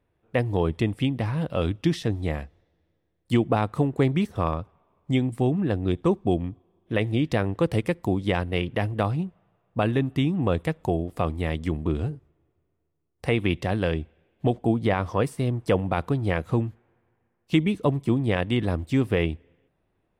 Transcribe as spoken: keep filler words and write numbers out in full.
đang ngồi trên phiến đá ở trước sân nhà. Dù bà không quen biết họ, nhưng vốn là người tốt bụng, lại nghĩ rằng có thể các cụ già này đang đói. Bà lên tiếng mời các cụ vào nhà dùng bữa. Thay vì trả lời, một cụ già hỏi xem chồng bà có nhà không. Khi biết ông chủ nhà đi làm chưa về,